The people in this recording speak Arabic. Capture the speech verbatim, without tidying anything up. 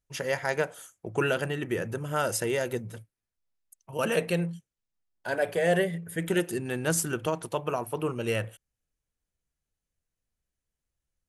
مش اي حاجه، وكل الاغاني اللي بيقدمها سيئه جدا. ولكن انا كاره فكره ان الناس اللي بتقعد تطبل على الفاضي والمليان.